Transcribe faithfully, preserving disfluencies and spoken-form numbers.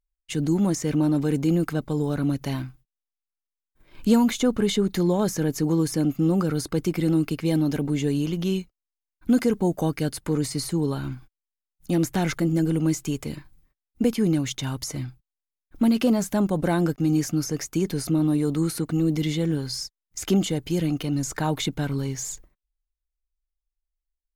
šių dūmuose ir mano vardinių kvepalų aromate. Jau anksčiau prašiau tylos ir atsigulusi ant nugaros patikrinau kiekvieno drabužio ilgį, nukirpau kokį atspurusį siūlą. Joms tarškant negaliu mąstyti, bet jų neužčiaupsi. Manekenės tampo brangakmeniais nusakstytus mano juodų suknių dirželius, skimčio apyrankėmis, kaukši perlais.